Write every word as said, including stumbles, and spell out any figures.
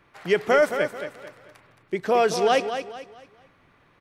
You're perfect. Because like